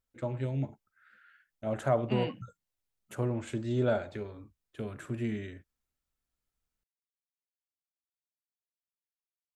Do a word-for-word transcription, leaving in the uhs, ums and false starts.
装修嘛，然后差不多嗯瞅准时机了，就就出去